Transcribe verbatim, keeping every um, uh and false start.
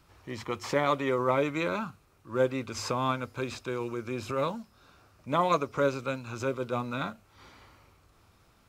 He's got Saudi Arabia ready to sign a peace deal with Israel. No other president has ever done that.